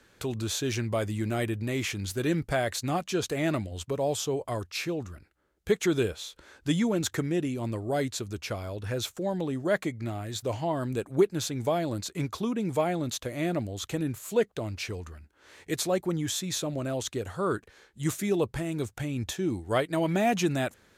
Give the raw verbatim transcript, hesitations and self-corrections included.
decision by the United Nations that impacts not just animals but also our children. Picture this. The U N's Committee on the Rights of the Child has formally recognized the harm that witnessing violence, including violence to animals, can inflict on children. It's like when you see someone else get hurt, you feel a pang of pain too, right? Now imagine that